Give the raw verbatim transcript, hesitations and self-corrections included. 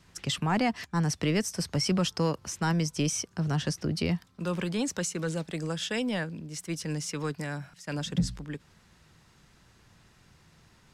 Кишмария. Анна, приветствую. Спасибо, что с нами здесь, в нашей студии. Добрый день. Спасибо за приглашение. Действительно, сегодня вся наша республика